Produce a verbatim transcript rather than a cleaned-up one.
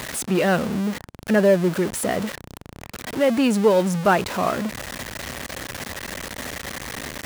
Spion, another of the group said, that these wolves bite hard.